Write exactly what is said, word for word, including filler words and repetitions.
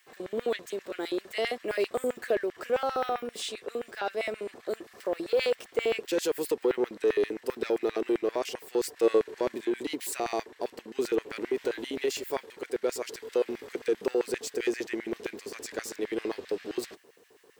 cu mult timp înainte. Noi încă lucrăm și încă avem încă proiecte. Ceea ce a fost o problemă de întotdeauna la noi în oraș a fost probabil lipsa autobuzelor pe anumită linie și faptul că trebuia să așteptăm câte douăzeci treizeci de minute într-o stație ca să ne vină un autobuz.